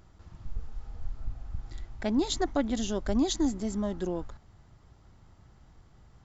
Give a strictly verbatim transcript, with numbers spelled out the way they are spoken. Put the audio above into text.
конечно поддержу конечно здесь мой друг